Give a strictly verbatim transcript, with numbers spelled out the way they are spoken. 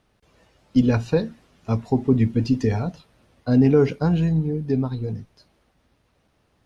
Il a fait, à propos du Petit Théâtre, un éloge ingénieux des marionnettes.